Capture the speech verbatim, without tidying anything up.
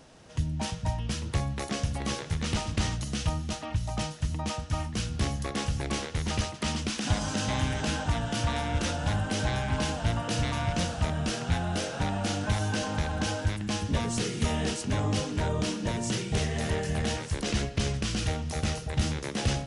No, no, never say yes.